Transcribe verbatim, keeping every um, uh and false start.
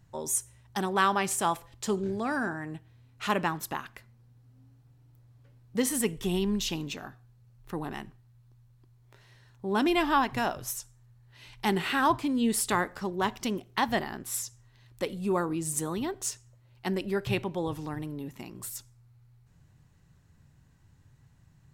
and allow myself to learn how to bounce back. This is a game changer for women. Let me know how it goes. And how can you start collecting evidence that you are resilient and that you're capable of learning new things?